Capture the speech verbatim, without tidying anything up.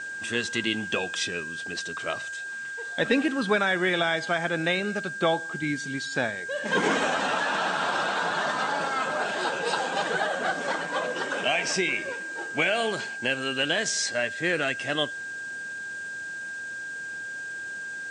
Interested in dog shows, Mister Croft? I think it was when I realized I had a name that a dog could easily say. I see. Well, nevertheless, I fear I cannot